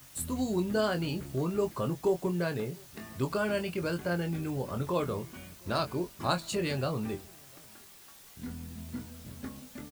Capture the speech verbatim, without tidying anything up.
వస్తువు ఉందా అని ఫోన్లో కనుక్కోకుండానే దుకాణానికి వెళ్తానని నువ్వు అనుకోవడం నాకు ఆశ్చర్యంగా ఉంది.